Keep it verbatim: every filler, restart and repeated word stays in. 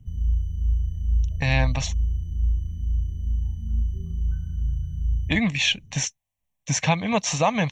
Ähm, was? Irgendwie, sch- das, das kam immer zusammen.